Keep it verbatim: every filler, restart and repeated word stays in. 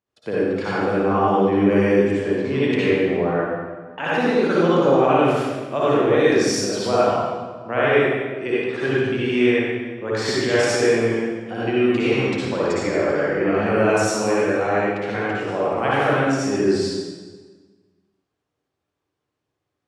been kind of a novel new way they've been communicating more. I think it could look a lot of other ways as well, right? It could be like suggesting a new game to play together. You know, I know that's the way that I interact with a lot of my friends is